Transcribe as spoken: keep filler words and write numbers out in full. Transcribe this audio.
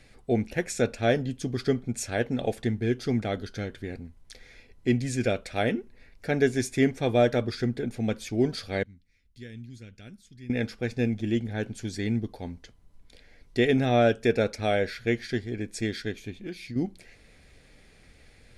um Textdateien, die zu bestimmten Zeiten auf dem Bildschirm dargestellt werden. In diese Dateien kann der Systemverwalter bestimmte Informationen schreiben, die ein User dann zu den entsprechenden Gelegenheiten zu sehen bekommt. Der Inhalt der Datei /etc/issue